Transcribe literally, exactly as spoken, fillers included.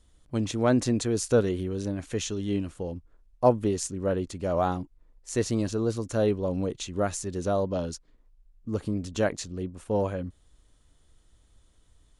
When she went into his study, he was in official uniform, obviously ready to go out, sitting at a little table on which he rested his elbows, looking dejectedly before him.